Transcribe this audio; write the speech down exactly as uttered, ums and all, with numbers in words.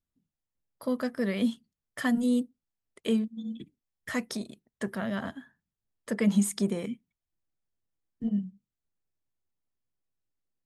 甲殻類、カニ、エビ、カキとかが特に好きで。うん。